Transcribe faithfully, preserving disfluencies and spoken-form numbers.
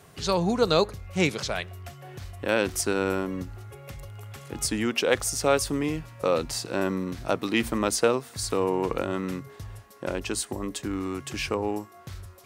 zal hoe dan ook hevig zijn. Yeah, it's um, it's a huge exercise for me, but um, I believe in myself, so um, yeah, I just want to to show